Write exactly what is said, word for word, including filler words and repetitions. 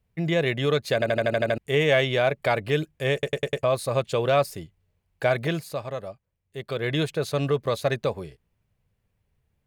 India ରେଡିଓର channel A I R Kargil ଏ ଛଅ ଶହ ଚଉରାଅଶି କାରଗିଲ ସହରର ଏକ ରେଡିଓ ଷ୍ଟେସନରୁ ପ୍ରସାରିତ ହୁଏ ।